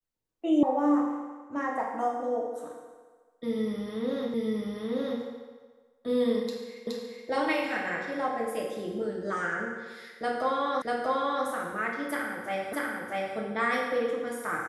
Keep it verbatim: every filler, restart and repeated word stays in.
เพราะว่ามาจากนอกโลกค่ะอืมอืมอืมแล้วในฐานะที่เราเป็นเศรษฐีหมื่นล้านแล้วก็แล้วก็สามารถที่จะอ่านใจจะอ่านใจคนได้เป็นทุกภาษา